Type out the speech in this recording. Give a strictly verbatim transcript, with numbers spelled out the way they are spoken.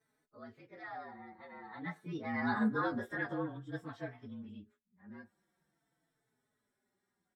هو الفكرة أنا عن نفسي أنا أصدقاء، بس أنا طبعا مش بسمع شرح في الإنجليزي. أنا